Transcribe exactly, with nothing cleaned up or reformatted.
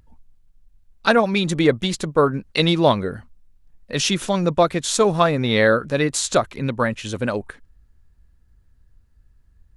I don't mean to be a beast of burden any longer," as she flung the bucket so high in the air that it stuck in the branches of an oak.